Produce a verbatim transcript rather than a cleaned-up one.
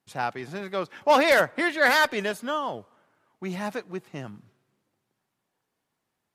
happy. And it goes, well, here, here's your happiness. No, we have it with him.